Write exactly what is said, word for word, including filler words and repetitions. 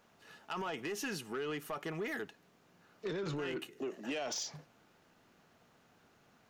I'm like, this is really fucking weird. It is weird. Like, yes.